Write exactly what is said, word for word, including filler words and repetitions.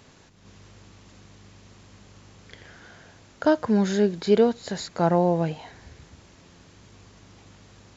как мужик дерется с коровой